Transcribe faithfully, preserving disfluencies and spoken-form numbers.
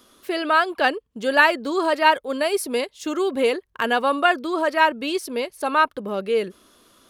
फिल्मांकन जुलाई दू हजार उन्नैस मे शुरू भेल आ नवम्बर दू हजार बीस मे समाप्त भऽ गेल।